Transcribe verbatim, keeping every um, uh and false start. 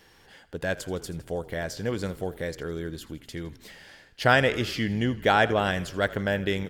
But that's what's in the forecast, and it was in the forecast earlier this week too. China issued new guidelines recommending